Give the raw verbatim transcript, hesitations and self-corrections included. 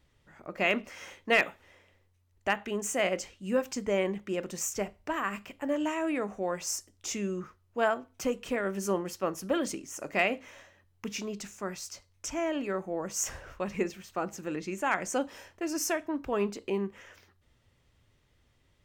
Okay, now that being said, you have to then be able to step back and allow your horse to, well, take care of his own responsibilities, okay? But you need to first tell your horse what his responsibilities are. So there's a certain point in